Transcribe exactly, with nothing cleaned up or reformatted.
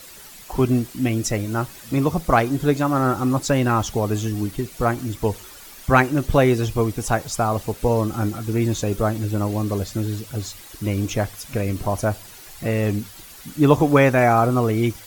couldn't maintain that. I mean, look at Brighton, for example. And I'm not saying our squad is as weak as Brighton's, but Brighton have played, I suppose, the type of style of football. And, and the reason I say Brighton is, I know one of the listeners has, has name-checked Graham Potter. Um, you look at where they are in the league,